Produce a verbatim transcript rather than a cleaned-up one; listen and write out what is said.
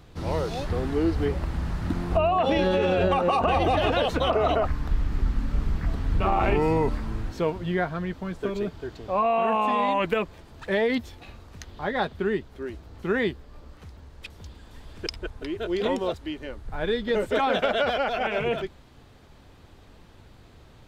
Morris, don't lose me. Oh, he did! Nice. Ooh. So you got how many points total? thirteen. Oh, thirteen. The eight. I got three. Three. Three. we we almost beat him. I didn't get skunked.